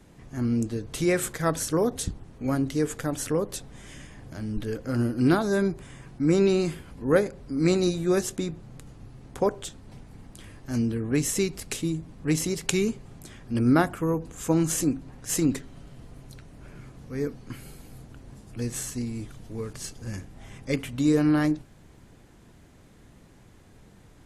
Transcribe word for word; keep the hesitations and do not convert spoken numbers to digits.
and the T F card slot, one T F card slot, and uh, another mini mini U S B port, and the receipt key, receipt key, and the microphone sync. sync. Well, let's see what's uh, H D M I